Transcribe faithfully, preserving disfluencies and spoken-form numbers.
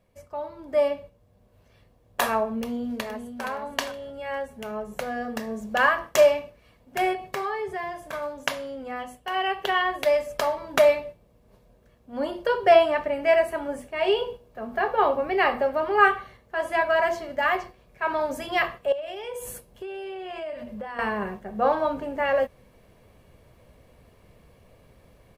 esconder. Palminhas, palminhas, nós vamos bater. Depois as mãozinhas para trás esconder. Muito bem, aprenderam essa música aí? Então tá bom, combinado. Então vamos lá fazer agora a atividade com a mãozinha esquerda, tá bom? Vamos pintar ela